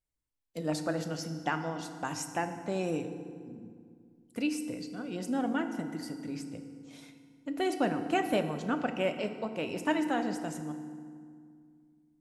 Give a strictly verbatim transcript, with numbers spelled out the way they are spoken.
en las cuales nos sintamos bastante tristes, ¿no? Y es normal sentirse triste. Entonces, bueno, ¿qué hacemos, no? Porque, eh, ok, están todas estas emociones.